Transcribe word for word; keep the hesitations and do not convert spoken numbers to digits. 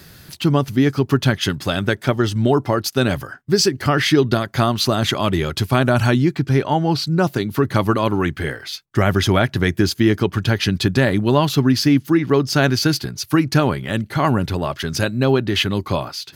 month vehicle protection plan that covers more parts than ever. Visit carshield.com slash audio to find out how you could pay almost nothing for covered auto repairs. Drivers who activate this vehicle protection today will also receive free roadside assistance, free towing, and car rental options at no additional cost.